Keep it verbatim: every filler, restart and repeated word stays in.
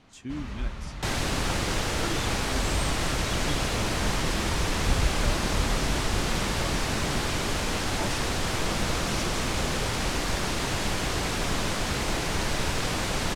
two minutes.